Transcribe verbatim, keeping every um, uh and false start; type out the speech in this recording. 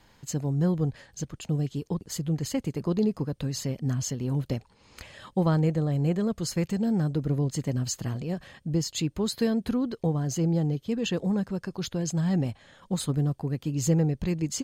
во Мелбурн, започнувајќи од седумдесеттите години кога тој се насели овде. Оваа недела е недела посветена на доброволците на Австралија, без чии постојан труд оваа земја не ќе беше онаква како што ја знаеме, особено кога ќе ги земеме предвид